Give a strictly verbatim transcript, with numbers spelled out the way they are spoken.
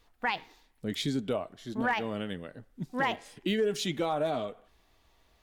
Right. Like, she's a dog. She's not right. going anywhere. Right. Even if she got out,